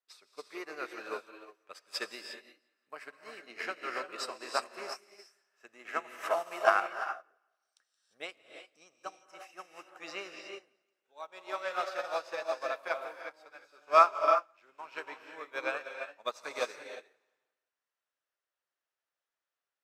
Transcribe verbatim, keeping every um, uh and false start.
se copier les uns sur les autres. Parce que c'est des... Moi je le dis, les jeunes d'aujourd'hui sont des artistes, c'est des gens formidables. Mais identifions notre cuisine. Pour améliorer l'ancienne recette, on va la faire pour le personnel ce soir. Je vais manger avec vous, on va se régaler.